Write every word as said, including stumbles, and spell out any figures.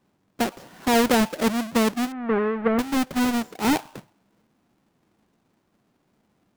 But how does anybody know when my time is up?